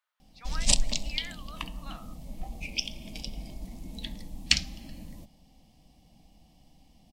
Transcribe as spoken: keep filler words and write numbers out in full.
Join the Here Look Club.